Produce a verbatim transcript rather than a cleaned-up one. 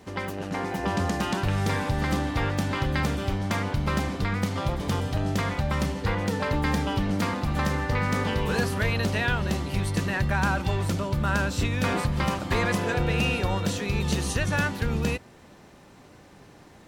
Well, it's raining down in Houston, I got holes in both my shoes. My baby's put me on the street, she says I'm through it.